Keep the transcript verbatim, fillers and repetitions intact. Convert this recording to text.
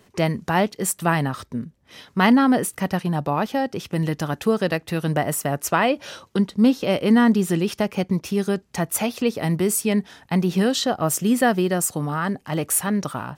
Denn bald ist Weihnachten. Mein Name ist Katharina Borchert, ich bin Literaturredakteurin bei S W R zwei und mich erinnern diese Lichterkettentiere tatsächlich ein bisschen an die Hirsche aus Lisa Weders Roman Alexandra.